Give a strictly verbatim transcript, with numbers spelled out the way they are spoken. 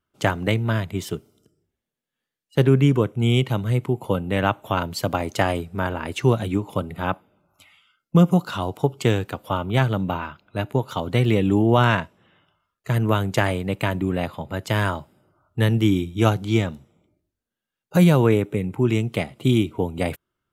จำได้มากที่สุดสดุดีบทนี้ทำให้ผู้คนได้รับความสบายใจมาหลายชั่วอายุคนครับเมื่อพวกเขาพบเจอกับความยากลำบากและพวกเขาได้เรียนรู้ว่าการวางใจในการดูแลของพระเจ้านั้นดียอดเยี่ยมพระยาห์เวห์เป็นผู้เลี้ยงแกะที่ห่วงใย